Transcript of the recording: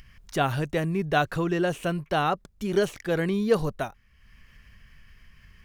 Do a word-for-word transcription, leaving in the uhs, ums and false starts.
चाहत्यांनी दाखवलेला संताप तिरस्करणीय होता.